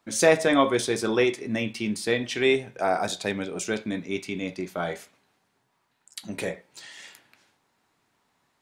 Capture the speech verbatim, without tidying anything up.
The setting obviously is the late nineteenth century, uh, as the time as it was written in eighteen eighty-five. Okay.